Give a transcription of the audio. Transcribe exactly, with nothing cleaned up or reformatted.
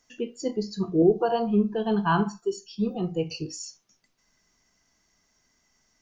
Spitze bis zum oberen hinteren Rand des Kiemendeckels.